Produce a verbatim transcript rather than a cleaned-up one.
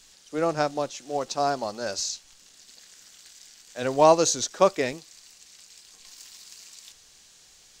So we don't have much more time on this. And then while this is cooking,